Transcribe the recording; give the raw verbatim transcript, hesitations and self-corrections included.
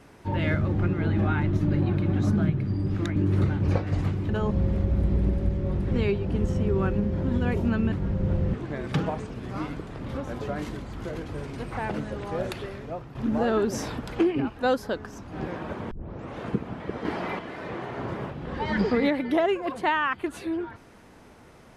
They're open really wide so that you can just like bring them out. There you can see one right in the middle. Can possibly be and trying to discredit him. The family law there. Those, those hooks. We are getting attacked.